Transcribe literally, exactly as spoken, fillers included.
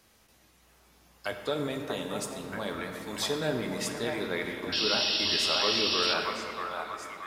Actualmente en este inmueble funciona el Ministerio de Agricultura y Desarrollo Rural.